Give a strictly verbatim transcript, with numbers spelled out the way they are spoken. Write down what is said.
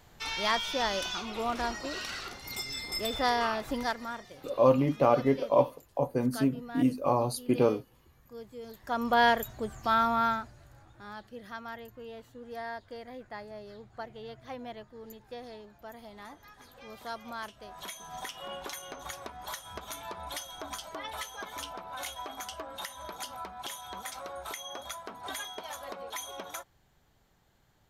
याद से आए हम गोंडा से ऐसा सिंगर मारते. Early target of offensive is a hospital. कुछ कंबर कुछ पावा फिर हमारे को ये सूर्या के रहता है ये ऊपर के ये खाई मेरे को नीचे है ऊपर है ना वो सब मारते.